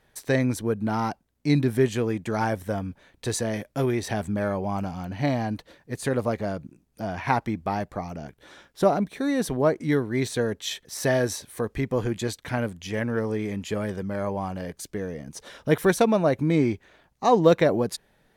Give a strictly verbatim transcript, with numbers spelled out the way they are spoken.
things would not individually drive them to say, always have marijuana on hand. It's sort of like a, a happy byproduct. So I'm curious what your research says for people who just kind of generally enjoy the marijuana experience. Like for someone like me, I'll look at what's